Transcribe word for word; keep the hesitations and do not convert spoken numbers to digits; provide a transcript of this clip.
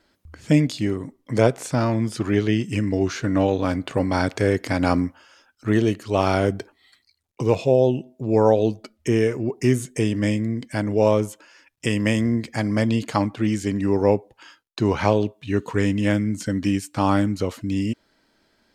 Thank you. That sounds really emotional and traumatic, and I'm really glad the whole world i- is aiming and was aiming, and many countries in Europe to help Ukrainians in these times of need.